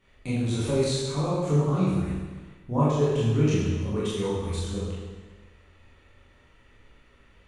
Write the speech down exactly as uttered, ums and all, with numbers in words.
It was a face carved from ivory, white-lipped and rigid, on which the old priest looked.